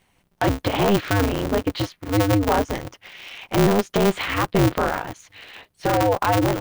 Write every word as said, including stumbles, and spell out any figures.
a day for me. Like, it just really wasn't. And those days happen for us. So I went